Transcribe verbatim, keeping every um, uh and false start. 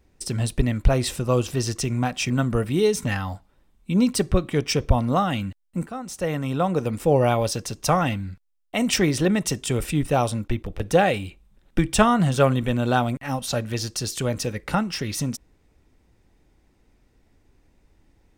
The system has been in place for those visiting Machu a number of years now. You need to book your trip online and can't stay any longer than four hours at a time. Entry is limited to a few thousand people per day. Bhutan has only been allowing outside visitors to enter the country since